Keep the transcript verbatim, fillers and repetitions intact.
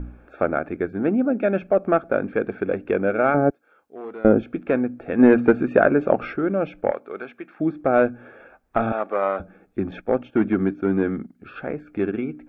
Fanatiker sind. Wenn jemand gerne Sport macht, dann fährt er vielleicht gerne Rad oder spielt gerne Tennis. Das ist ja alles auch schöner Sport. Oder spielt Fußball. Aber ins Sportstudio mit so einem scheiß Gerät